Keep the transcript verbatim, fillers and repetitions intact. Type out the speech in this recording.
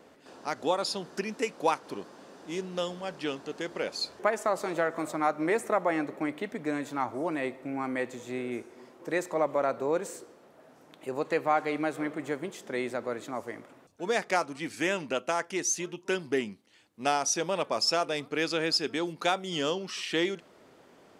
Agora são trinta e quatro e não adianta ter pressa. Para a instalação de ar-condicionado, mesmo trabalhando com equipe grande na rua, né, com uma média de três colaboradores, eu vou ter vaga aí mais ou menos para o dia vinte e três agora de novembro. O mercado de venda está aquecido também. Na semana passada, a empresa recebeu um caminhão cheio de